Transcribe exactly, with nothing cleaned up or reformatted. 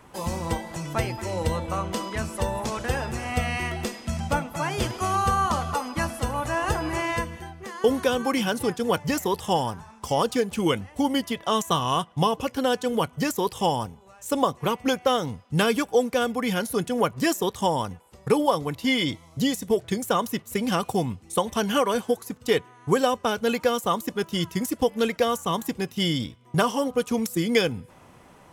โอ้ไฟโกต้องยโสเด้อแม่บังไฟโกต้องยโสเด้อแม่องค์การบริหารส่วนจังหวัดยโสธรขอเชิญชวนผู้มีจิตอาสามาพัฒนาจังหวัดยโสธรสมัครรับเลือกตั้งนายกองค์การบริหารส่วนจังหวัดยโสธรระหว่างวันที่ ยี่สิบหกถึงสามสิบ สิงหาคม สองพันห้าร้อยหกสิบเจ็ด เวลา แปดนาฬิกาสามสิบนาที ถึง สิบหกนาฬิกาสามสิบนาที ณ ห้องประชุมสีเงิน